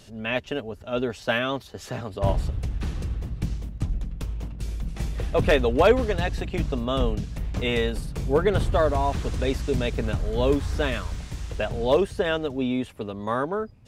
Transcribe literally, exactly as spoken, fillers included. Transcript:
and matching it with other sounds, it sounds awesome. Okay, the way we're gonna execute the moan is we're gonna start off with basically making that low sound. That low sound that we use for the murmur